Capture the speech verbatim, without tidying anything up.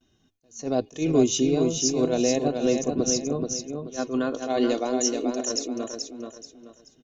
La seva trilogia sobre l'era de la informació li ha donat rellevància internacional.